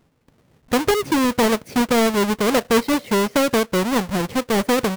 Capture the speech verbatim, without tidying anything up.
咁今次第六次嘅會議紀律秘書處收到本人提出嘅修訂